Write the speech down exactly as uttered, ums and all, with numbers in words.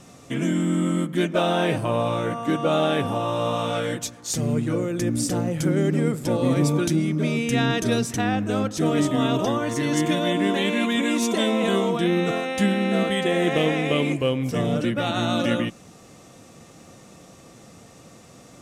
Goodbye heart, goodbye heart. Saw your lips, I heard your voice. Believe me, I just had no choice. Wild horses couldn't make me stay away. Thought about